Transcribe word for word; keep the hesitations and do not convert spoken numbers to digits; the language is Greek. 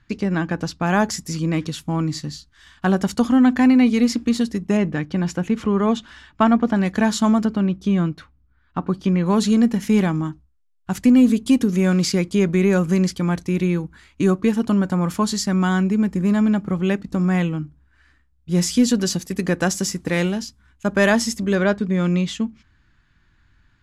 και να κατασπαράξει τις γυναίκες φώνησες, αλλά ταυτόχρονα κάνει να γυρίσει πίσω στην τέντα και να σταθεί φρουρός πάνω από τα νεκρά σώματα των οικείων του. Από κυνηγός γίνεται θύραμα. Αυτή είναι η δική του διονυσιακή εμπειρία οδύνης και μαρτυρίου, η οποία θα τον μεταμορφώσει σε μάντι με τη δύναμη να προβλέπει το μέλλον. Διασχίζοντας αυτή την κατάσταση τρέλας, θα περάσει στην πλευρά του Διονύσου